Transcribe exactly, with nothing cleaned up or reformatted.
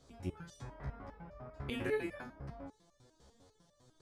En realidad,